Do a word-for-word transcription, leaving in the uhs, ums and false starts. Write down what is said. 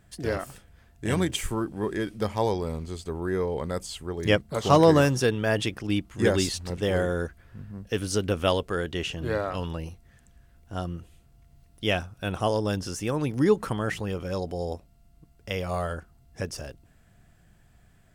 stuff. Yeah. The and only true, it, the HoloLens is the real, and that's really yep. That's HoloLens and Magic Leap released yes, Magic their. Leap. Mm-hmm. It was a developer edition yeah. only. Um, yeah, and HoloLens is the only real commercially available A R headset.